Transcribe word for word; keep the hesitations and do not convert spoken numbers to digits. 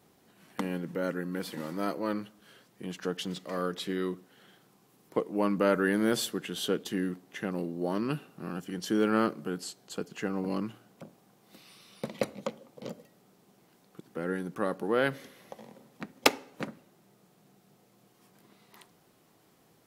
and a battery missing on that one. The instructions are to put one battery in this, which is set to channel one. I don't know if you can see that or not, but it's set to channel one. Put the battery in the proper way.